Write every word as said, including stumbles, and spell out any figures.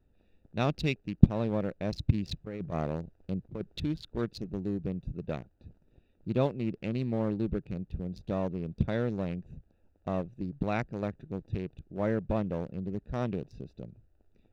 Now take the Polywater S P spray bottle and put two squirts of the lube into the duct. You don't need any more lubricant to install the entire length of the black electrical taped wire bundle into the conduit system.